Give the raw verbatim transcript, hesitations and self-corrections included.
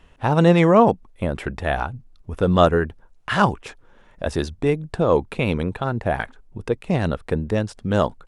"Haven't any rope," answered Tad, with a muttered "ouch" as his big toe came in contact with a can of condensed milk.